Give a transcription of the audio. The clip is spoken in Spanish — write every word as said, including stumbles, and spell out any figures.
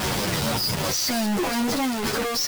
Se encuentra en el cruce